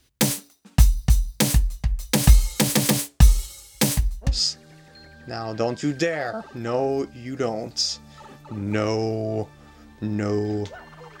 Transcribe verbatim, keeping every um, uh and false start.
Now, don't you dare. No, you don't. No. No.